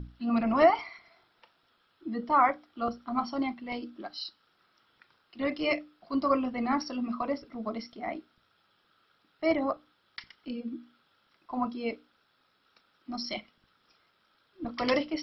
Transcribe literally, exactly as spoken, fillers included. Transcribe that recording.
El número nueve, de Tarte, los Amazonia Clay Blush. Creo que junto con los de NARS son los mejores rubores que hay. Pero, eh, como que, no sé, los colores que